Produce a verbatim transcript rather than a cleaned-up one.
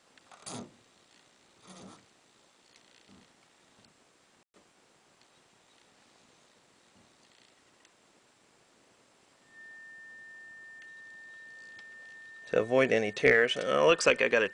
To avoid any tears. Uh, looks like I got a